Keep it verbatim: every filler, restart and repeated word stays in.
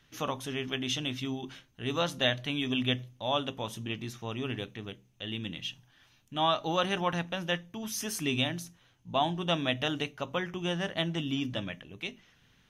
for oxidative addition, if you reverse that thing, you will get all the possibilities for your reductive elimination. Now over here what happens, that two cis ligands bound to the metal, they couple together and they leave the metal. Okay,